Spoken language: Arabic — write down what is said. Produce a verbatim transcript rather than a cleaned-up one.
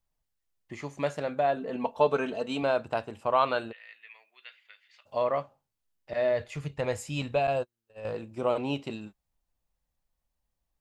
تشوف مثلًا بقى ال المقابر القديمة بتاعة الفراعنة ال اللي موجودة في في سقارة، آآ تشوف التماثيل بقى ال الجرانيت ال